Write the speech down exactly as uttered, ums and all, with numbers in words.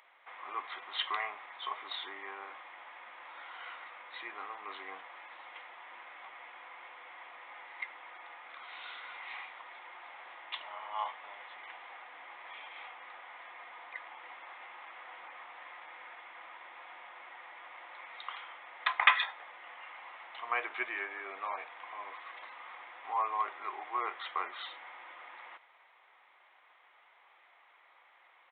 I looked at the screen so I could see uh, see the numbers again. I made a video the other night of my like little workspace.